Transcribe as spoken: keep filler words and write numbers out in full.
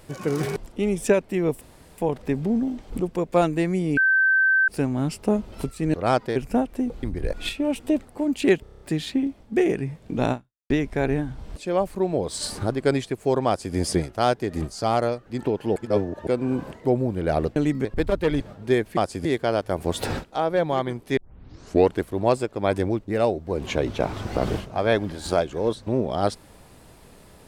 Inițiativă foarte bună, după pandemie asta, puține rate, libertate și aștept concerte și bere, da, fiecare an. Ceva frumos, adică niște formații din străinătate, din țară, din tot locul, în comunele alături. Pe toate de fații, fiecare dată am fost. Avem o amintire foarte frumoasă că mai de mult erau bănci aici. Aveai unde să stai jos, nu, asta.